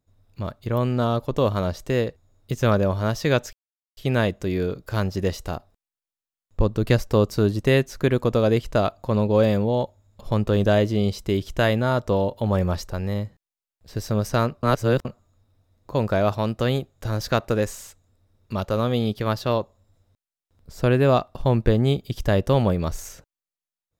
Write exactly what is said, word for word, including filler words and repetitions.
まあいろんなことを話して、いつまでも話が尽きないという感じでした。ポッドキャストを通じて作ることができたこのご縁を本当に大事にしていきたいなと思いましたね。進さん、今回は本当に楽しかったです。また飲みに行きましょう。それでは本編に行きたいと思います。